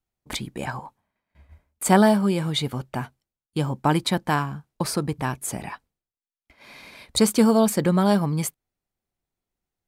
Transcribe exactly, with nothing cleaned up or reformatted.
příběhu. Celého jeho života, jeho paličatá, osobitá dcera. Přestěhoval se do malého města